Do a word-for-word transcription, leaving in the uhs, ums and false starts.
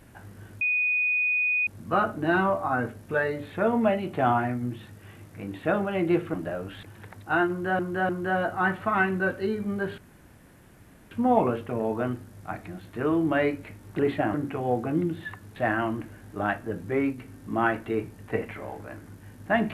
But now I've played so many times in so many different doses, and, and, and uh, I find that even the smallest organ, I can still make glissant organs sound like the big, mighty theatre organ. Thank you.